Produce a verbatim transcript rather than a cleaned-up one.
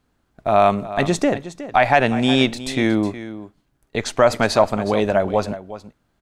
Um, I just did. I just did. I had a need to express myself in a way that I wasn't